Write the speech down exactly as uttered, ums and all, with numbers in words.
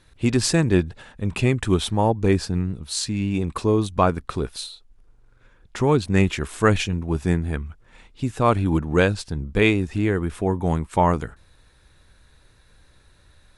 He descended and came to a small basin of sea enclosed by the cliffs. Troy's nature freshened within him. He thought he would rest and bathe here before going farther.